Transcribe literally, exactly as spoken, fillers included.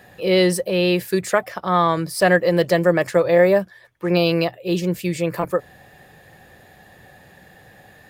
is a food truck um, centered in the Denver metro area, bringing Asian fusion comfort